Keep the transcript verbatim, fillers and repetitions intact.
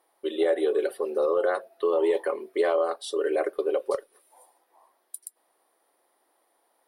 mobiliario de la fundadora todavía campeaba sobre el arco de la puerta.